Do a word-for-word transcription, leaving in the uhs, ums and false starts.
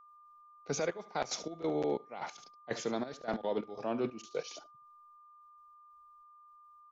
پسره گفت پس خوبه و رفت. عکس‌العملش در مقابل بحران رو دوست داشتم.